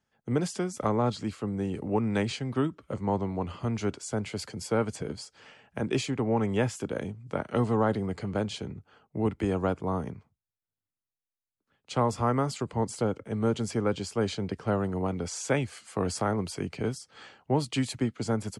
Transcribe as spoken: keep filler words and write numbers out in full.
The ministers are largely from the One Nation group of more than one hundred centrist conservatives and issued a warning yesterday that overriding the convention would be a red line. Charles Hymas reports that emergency legislation declaring Rwanda safe for asylum seekers was due to be presented to